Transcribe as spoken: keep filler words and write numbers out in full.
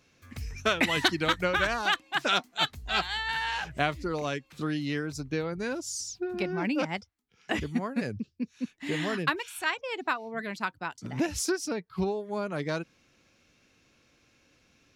Like you don't know that. After like three years of doing this. Good morning, Ed. Good morning. Good morning. I'm excited about what we're going to talk about today. This is a cool one. I got it.